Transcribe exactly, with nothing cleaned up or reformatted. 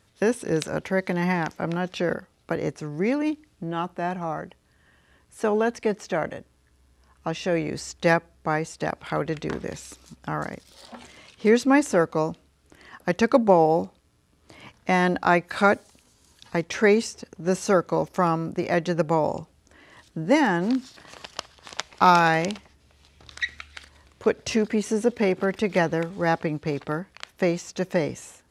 This is a trick and a half, I'm not sure, but it's really not that hard. So let's get started. I'll show you step by step how to do this. All right, here's my circle. I took a bowl and I cut, I traced the circle from the edge of the bowl. Then I put two pieces of paper together, wrapping paper, face to face.